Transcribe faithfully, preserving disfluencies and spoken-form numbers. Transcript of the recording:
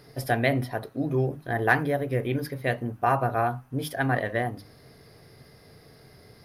Das Testament hat Udo seine langjährige Lebensgefährtin Barbara nicht einmal erwähnt.